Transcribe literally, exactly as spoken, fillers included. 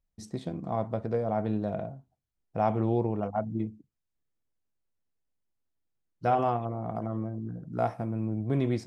ستيشن، اقعد بقى كده العب ال- العاب الوور والالعاب دي. لا لا انا انا من لا احنا من مدمني بيس